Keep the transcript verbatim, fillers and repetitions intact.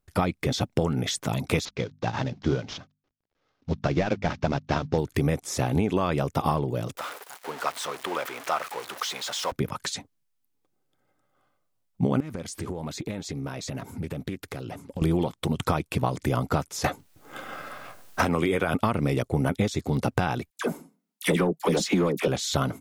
kaikkensa ponnistaen keskeyttää hänen työnsä. Mutta järkähtämättä hän poltti metsää niin laajalta alueelta, kuin katsoi tuleviin tarkoituksiinsa sopivaksi. Muon eversti huomasi ensimmäisenä, miten pitkälle oli ulottunut kaikkivaltiaan katse. Hän oli erään armeijakunnan esikuntapäällikkö, ja joukkoja sijoitellessaan